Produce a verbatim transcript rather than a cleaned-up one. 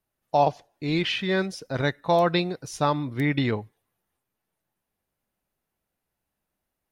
of Asians recording some video.